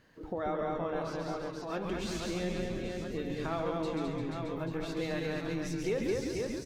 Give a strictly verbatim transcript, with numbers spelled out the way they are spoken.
pour out upon us understanding and how to understand these gifts